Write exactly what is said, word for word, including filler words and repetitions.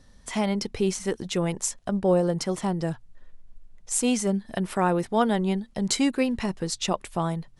ten into pieces at the joints and boil until tender. Season and fry with one onion and two green peppers chopped fine.